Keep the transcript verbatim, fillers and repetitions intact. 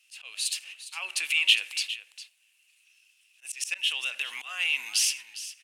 host out of Egypt. It's essential that their minds